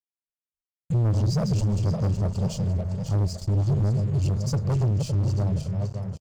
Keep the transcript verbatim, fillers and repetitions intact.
Może zabrzmi to tak faktycznie, ale stwierdziłem, że chcę podjąć się zdania.